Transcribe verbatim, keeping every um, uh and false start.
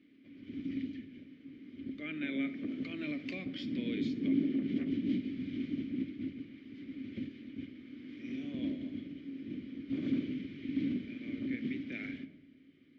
Kannella, kannella kaksitoista. Joo. Täällä on oikein mitään.